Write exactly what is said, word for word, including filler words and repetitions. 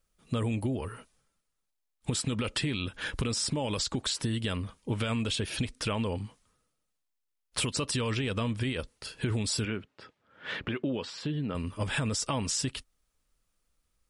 när hon går. Hon snubblar till på den smala skogsstigen och vänder sig fnittrande om. Trots att jag redan vet hur hon ser ut, blir åsynen av hennes ansikte